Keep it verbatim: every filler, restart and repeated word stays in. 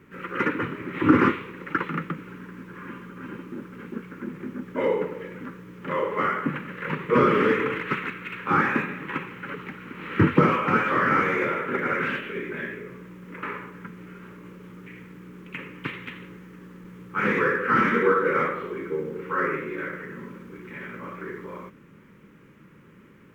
Oh. Oh, fine. Hello, hi. Well, I'm sorry. I, uh, I got a message. Thank you. I think we're trying to work it out so we go Friday afternoon if we can, about three o'clock.